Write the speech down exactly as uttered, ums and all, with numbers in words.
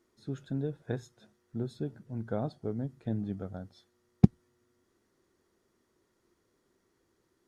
Zustände fest-, flüssig- und gasförmig kennen Sie bereits.